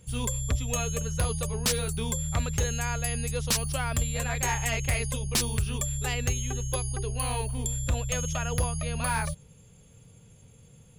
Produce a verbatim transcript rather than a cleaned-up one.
too. But you wanna get results of a real dude. I'ma kill nine lame niggas, so don't try me. And I got A Ks to blues you. Lame nigga, you done fuck with the wrong crew. Don't ever try to walk in my